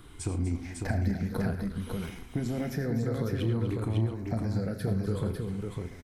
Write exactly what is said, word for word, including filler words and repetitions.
می تمدید میکنه. وزارت امور خارجه آمریکا و وزارت امور خارجه